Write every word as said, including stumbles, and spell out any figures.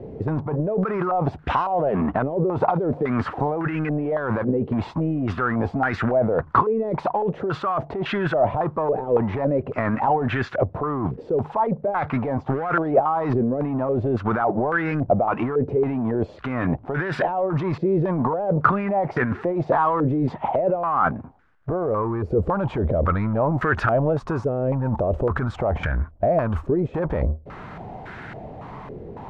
But nobody loves pollen and all those other things floating in the air that make you sneeze during this nice weather. Kleenex Ultra Soft Tissues are hypoallergenic and allergist approved. So fight back against watery eyes and runny noses without worrying about irritating your skin. For this allergy season, grab Kleenex and face allergies head on. Burrow is a furniture company known for timeless design and thoughtful construction and free shipping.